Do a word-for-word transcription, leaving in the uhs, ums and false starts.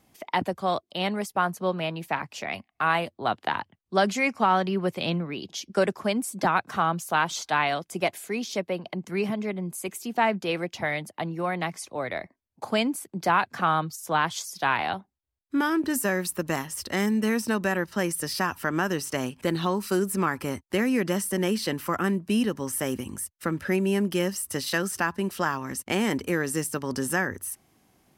ethical, and responsible manufacturing. I love that. Luxury quality within reach. Go to quince.com slash style to get free shipping and three sixty-five day returns on your next order. Quince.com slash style. Mom deserves the best, and there's no better place to shop for Mother's Day than Whole Foods Market. They're your destination for unbeatable savings, from premium gifts to show-stopping flowers and irresistible desserts.